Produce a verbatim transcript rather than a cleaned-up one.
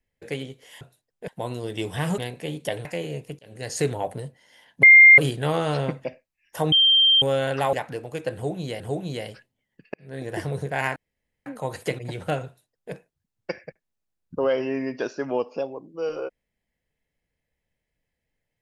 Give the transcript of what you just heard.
cái mọi người đều háo hức cái trận cái cái trận xê một nữa, bởi vì nó không lâu gặp được một cái tình huống như vậy, tình huống như vậy nên người ta người ta coi cái trận này nhiều hơn. Vậy trận xê một xem vẫn